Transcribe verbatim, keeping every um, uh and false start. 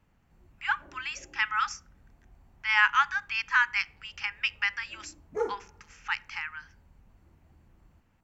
Beyond police cameras, there are other data that we can make better use of to fight terror.